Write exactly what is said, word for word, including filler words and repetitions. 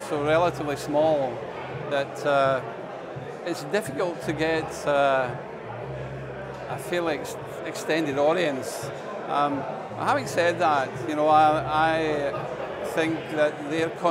So relatively small that uh, it's difficult to get uh, a fairly ex extended audience. Um, having said that, you know, I, I think that their